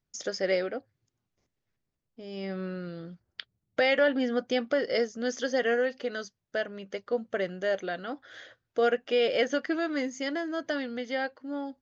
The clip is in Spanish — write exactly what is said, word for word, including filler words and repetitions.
nuestro cerebro. Em, pero al mismo tiempo es es nuestro cerebro el que nos permite comprenderla, ¿no? Porque eso que me mencionas, ¿no? También me lleva como